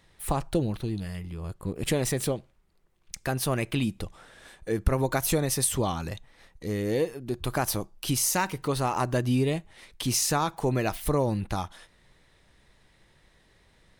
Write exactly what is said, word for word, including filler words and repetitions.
fatto molto di meglio, ecco. Cioè nel senso, canzone clito, eh, provocazione sessuale, eh, ho detto cazzo, chissà che cosa ha da dire, chissà come l'affronta.